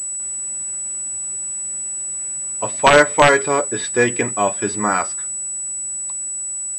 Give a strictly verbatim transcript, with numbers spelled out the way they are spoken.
A firefighter is taking off his mask.